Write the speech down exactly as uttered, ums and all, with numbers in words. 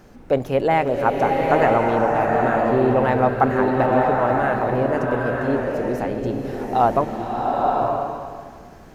เป็นเคสแรกเลยครับจากตั้งแต่เรามีโรงแรมนี้มาที่โรงแรมเราปัญหาแบบนี้คือน้อยมากครับอันนี้น่าจะเป็นเหตุที่สุดวิสัยจริงๆเอ่อต้อง